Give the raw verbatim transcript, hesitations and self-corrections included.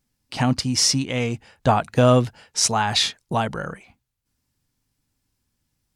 countyca.gov slash library.